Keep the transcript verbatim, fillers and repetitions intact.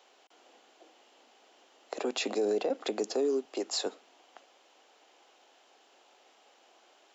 Короче говоря, приготовила пиццу.